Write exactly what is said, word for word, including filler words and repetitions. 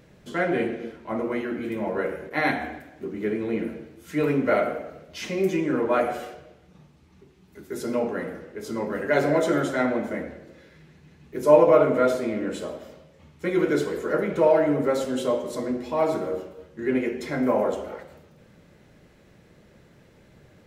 spending on the way you're eating already. And you'll be getting leaner, feeling better, changing your life. It's a no-brainer. It's a no-brainer. Guys, I want you to understand one thing. It's all about investing in yourself. Think of it this way. For every dollar you invest in yourself with something positive, you're going to get ten dollars back.